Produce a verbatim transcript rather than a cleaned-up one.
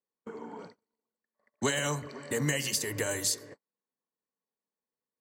Well, the Magister does.